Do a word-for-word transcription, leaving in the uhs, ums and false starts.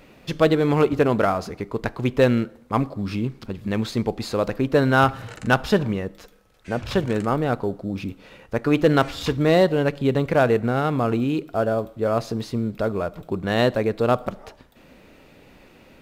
V případě by mohl i ten obrázek, jako takový ten, mám kůži, ať nemusím popisovat, takový ten na, na předmět, na předmět, mám nějakou kůži, takový ten na předmět, to je taky jeden krát jedna, malý a dá, dělá se myslím takhle, pokud ne, tak je to na prd.